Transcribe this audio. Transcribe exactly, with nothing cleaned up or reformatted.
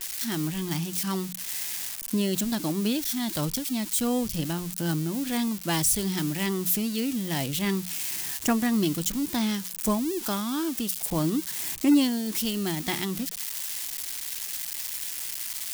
hàm răng lại hay không. Như chúng ta cũng biết ha, tổ chức nha chô thì bao gồm nướu răng và xương hàm răng phía dưới lợi răng. Trong răng miệng của chúng ta vốn có vi khuẩn. Nếu như khi mà ta ăn thức